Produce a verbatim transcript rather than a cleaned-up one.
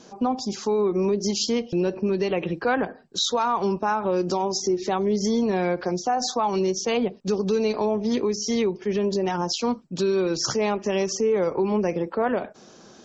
Maintenant qu'il faut modifier notre modèle agricole, soit on part dans ces fermes-usines comme ça, soit on essaye de redonner envie aussi aux plus jeunes générations de se réintéresser au monde agricole.